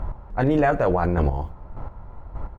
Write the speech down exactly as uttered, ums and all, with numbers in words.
อันนี้แล้วแต่วันนะหมอ